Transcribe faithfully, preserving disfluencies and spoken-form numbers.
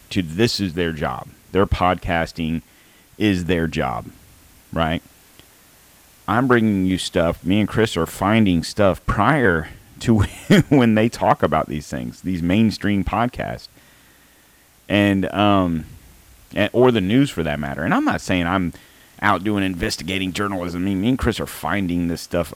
to this is their job. Their podcasting is their job, right? I'm bringing you stuff. Me and Chris are finding stuff prior to when they talk about these things, these mainstream podcasts, and um, or the news for that matter. And I'm not saying I'm out doing investigating journalism. I mean, me and Chris are finding this stuff